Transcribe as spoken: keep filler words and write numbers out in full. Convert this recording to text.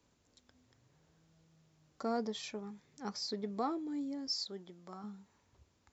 кадышева ах судьба моя судьба